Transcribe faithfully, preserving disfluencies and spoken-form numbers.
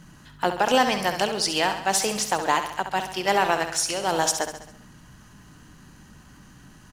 El Parlament d'Andalusia va ser instaurat a partir de la redacció de l'Estatut.